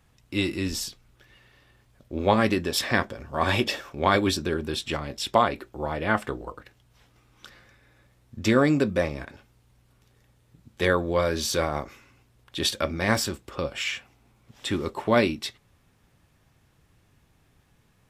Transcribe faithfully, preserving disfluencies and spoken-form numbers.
is, why did this happen, right? Why was there this giant spike right afterward? During the ban, there was uh, just a massive push to equate